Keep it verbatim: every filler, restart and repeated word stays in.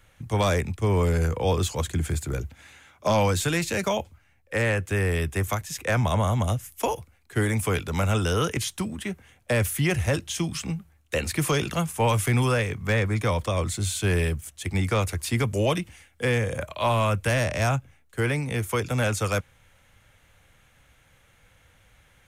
på vej ind på øh, årets Roskilde Festival. Og så læste jeg i går, at øh, det faktisk er meget, meget, meget få curlingforældre. Man har lavet et studie af fire tusind fem hundrede danske forældre for at finde ud af, hvad, hvilke opdragelsesteknikker og taktikker bruger de. Øh, og der er curlingforældrene altså rep-